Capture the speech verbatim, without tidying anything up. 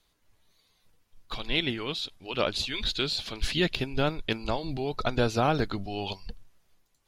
Cornelius wurde als jüngstes von vier Kindern in Naumburg an der Saale geboren.